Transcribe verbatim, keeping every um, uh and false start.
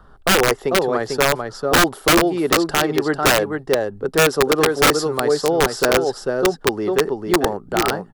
Oh, I think oh, to I myself, think myself, old fogey, it is time you were dead. But there's a little, there's voice, a little in voice in my soul says, soul says, don't believe don't it, believe you won't die. You won't